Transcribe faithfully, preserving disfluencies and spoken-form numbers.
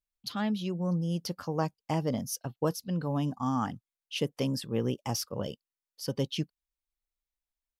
times you will need to collect evidence of what's been going on should things really escalate, so that you